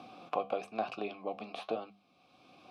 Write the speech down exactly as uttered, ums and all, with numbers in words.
by both Natalie and Robin Stern.